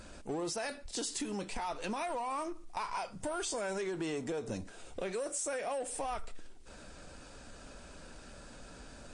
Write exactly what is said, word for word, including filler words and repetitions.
Or is that just too macabre? Am I wrong? I, I, personally, I think it would be a good thing. Like, let's say, oh, fuck,